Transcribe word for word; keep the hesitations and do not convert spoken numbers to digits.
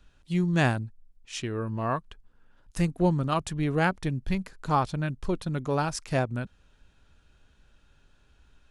"You men," she remarked, "think woman ought to be wrapped in pink cotton and put in a glass cabinet."